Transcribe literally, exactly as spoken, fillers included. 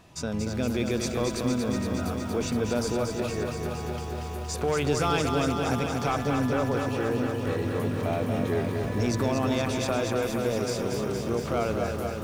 And he's going to be a good spokesman, and uh, wish him the best of luck this year. Sporty Designs won, I think, the top one in their horse year. And he's going on the exercise every day, so we're real proud of that.